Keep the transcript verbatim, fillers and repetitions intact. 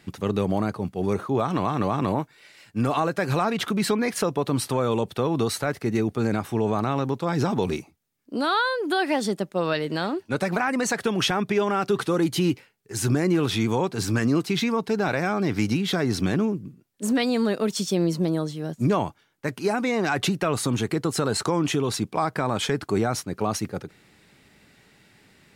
tvrdého Monakom povrchu, áno, áno, áno. No ale tak hlavičku by som nechcel potom s tvojou loptou dostať, keď je úplne nafulovaná, lebo to aj zabolí. No, dokáže to povoliť, no. No tak vráťme sa k tomu šampionátu, ktorý ti zmenil život. Zmenil ti život teda reálne? Vidíš aj zmenu? Zmenil môj, určite mi zmenil život. No, tak ja viem a čítal som, že keď to celé skončilo, si plakala, všetko jasné, klasika. Tak...